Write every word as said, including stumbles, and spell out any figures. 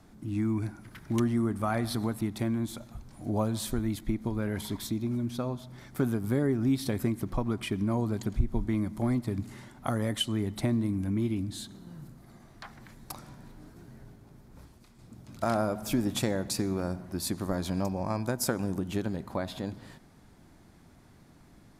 You, were you advised of what the attendance was for these people that are succeeding themselves? For the very least, I think the public should know that the people being appointed are actually attending the meetings. Uh, through the chair to uh, the Supervisor Noble, um, that's certainly a legitimate question.